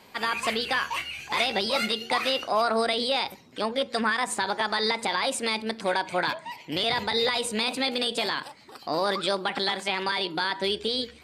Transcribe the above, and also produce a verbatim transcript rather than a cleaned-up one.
आप सभी का। अरे भैया दिक्कत एक और हो रही है, क्योंकि तुम्हारा सबका बल्ला चला इस मैच में थोड़ा थोड़ा, मेरा बल्ला इस मैच में भी नहीं चला। और जो बटलर से हमारी बात हुई थी